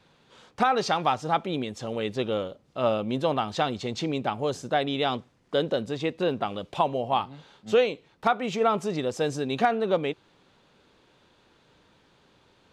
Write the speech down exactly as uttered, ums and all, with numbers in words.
他的想法是他避免成为这个呃民众党像以前亲民党或者时代力量等等这些政党的泡沫化，嗯嗯、所以他必须让自己的声势，你看那个媒。